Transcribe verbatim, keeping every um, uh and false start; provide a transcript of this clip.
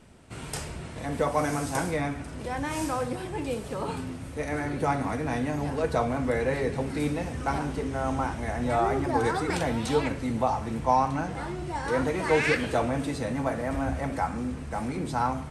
Em cho con em ăn sáng nha em. Dạ nó ăn rồi, nó ghiền sữa. Thế em em cho anh hỏi cái này nhé, hôm dạ. bữa chồng em về đây thông tin đấy, đăng dạ. trên mạng này, nhờ anh em buổi hiệp sĩ cái này Bình Dương để tìm vợ tìm con á. Thì em thấy cái câu chuyện mà chồng em chia sẻ như vậy thì em em cảm cảm nghĩ làm sao?